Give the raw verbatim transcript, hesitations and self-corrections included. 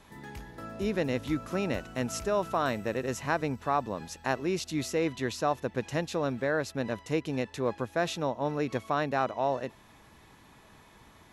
Even if you clean it, and still find that it is having problems, at least you saved yourself the potential embarrassment of taking it to a professional only to find out all it